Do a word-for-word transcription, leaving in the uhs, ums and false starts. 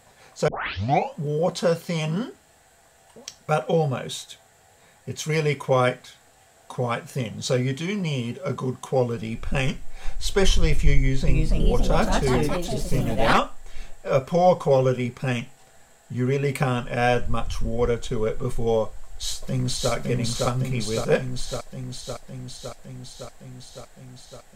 So not water thin, but almost. It's really quite quite thin. So you do need a good quality paint, especially if you're using, using water, water to, to, to thin it out. A poor quality paint, you really can't add much water to it before things start getting stunky with it.